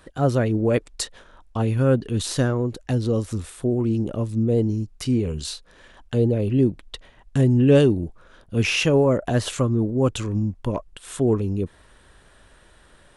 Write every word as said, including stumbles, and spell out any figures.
As I wept, I heard a sound as of the falling of many tears, and I looked, and lo, a shower as from a watering pot falling.